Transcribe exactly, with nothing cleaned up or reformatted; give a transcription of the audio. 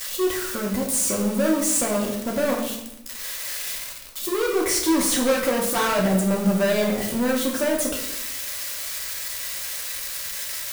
You'd heard that same thing say at the bench. She made an excuse to work in the flower beds among the veranda, in order to glance at